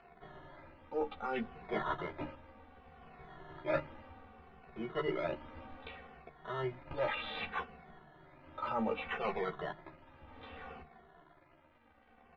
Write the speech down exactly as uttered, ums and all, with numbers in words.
Oh, I got it. Yep. You got it right. I guessed how much trouble I've got.